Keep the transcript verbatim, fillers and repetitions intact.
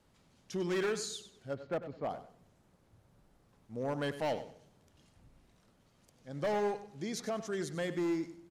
Two leaders have stepped aside. More may follow. And though these countries may be